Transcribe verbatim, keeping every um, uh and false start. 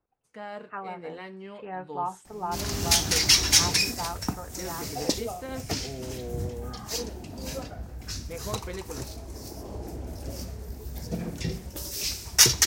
Oscar However, en el año she has lost a lot of blood and passed out shortly after. ¿Estas o mejor película?